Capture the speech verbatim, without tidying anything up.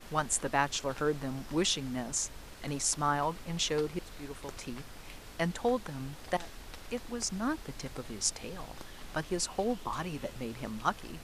Once the bachelor heard them wishing this, and he smiled and showed his beautiful teeth, and told them that it was not the tip of his tail, but his whole body that made him lucky.